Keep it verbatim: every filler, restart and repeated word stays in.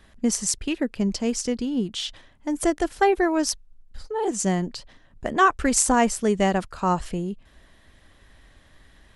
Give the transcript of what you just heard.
Missus Peterkin tasted each, and said the flavor was pleasant, but not precisely that of coffee.